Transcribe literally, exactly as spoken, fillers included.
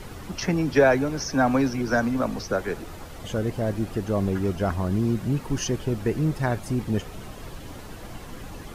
چنین جریان سینمای زیرزمینی و مستقلی. اشاره کردید که جامعه جهانی میکوشه که به این ترتیب نش...